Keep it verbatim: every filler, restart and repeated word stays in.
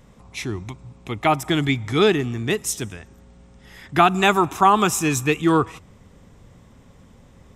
True, but, but God's going to be good in the midst of it. God never promises that your